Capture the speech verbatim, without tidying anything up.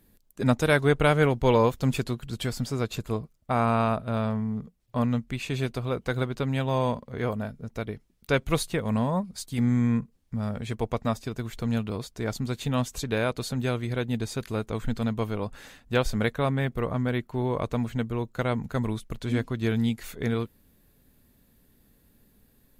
Na to reaguje právě Lopolo v tom chatu, do čeho jsem se začetl. A um, on píše, že tohle, takhle by to mělo, jo, ne, tady. To je prostě ono s tím, že po patnácti letech už to měl dost. Já jsem začínal s tři dé a to jsem dělal výhradně deset let a už mi to nebavilo. Dělal jsem reklamy pro Ameriku a tam už nebylo kam, kam růst, protože jako dělník v